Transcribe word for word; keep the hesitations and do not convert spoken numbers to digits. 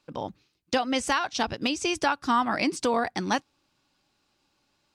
Don't miss out. Shop at Macy's dot com or in-store and let